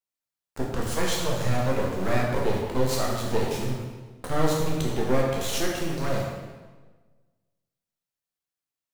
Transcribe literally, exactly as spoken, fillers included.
The professional habit of rapid impulse observation caused me to direct a searching glance